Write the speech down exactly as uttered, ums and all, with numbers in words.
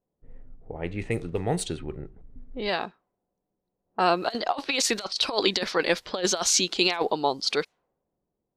Why do you think that the monsters wouldn't? Yeah. Um, and obviously that's totally different if players are seeking out a monster.